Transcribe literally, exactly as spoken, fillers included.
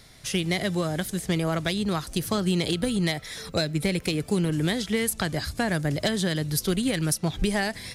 عشرين نائب ورفض ثمانية وأربعين واحتفاظ نائبين، وبذلك يكون المجلس قد احترم الآجال الدستورية المسموح بها